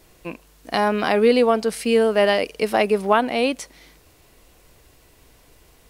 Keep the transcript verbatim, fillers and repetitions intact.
Um, I really want to feel that I, if I give one aid,